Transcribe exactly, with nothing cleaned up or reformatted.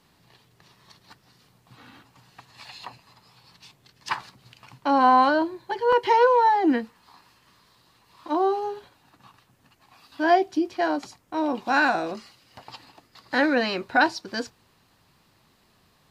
Aw, look at that penguin! Oh, what details! Oh wow, I'm really impressed with this